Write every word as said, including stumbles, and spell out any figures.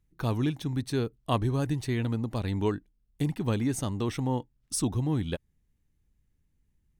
കവിളിൽ ചുംബിച്ച് അഭിവാദ്യം ചെയ്യണമെന്ന് പറയുമ്പോൾ എനിക്ക് വലിയ സന്തോഷമോ സുഖമോ ഇല്ല.